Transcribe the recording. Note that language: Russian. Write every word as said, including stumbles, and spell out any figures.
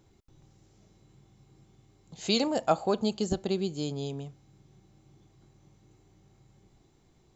фильмы охотники за привидениями